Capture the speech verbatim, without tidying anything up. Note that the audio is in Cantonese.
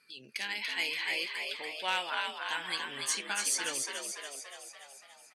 沿街係喺土瓜灣，但係唔知巴士路線。